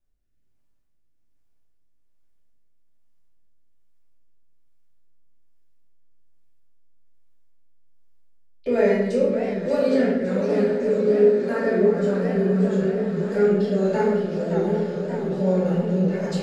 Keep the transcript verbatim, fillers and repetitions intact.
对，你就如果你想，比方说就是大概玩下来，比如说就是刚刚你提到的大屏的，然后然后然后能用它。